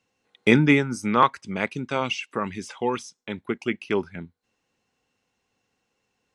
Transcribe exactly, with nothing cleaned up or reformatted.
Indians knocked McIntosh from his horse and quickly killed him.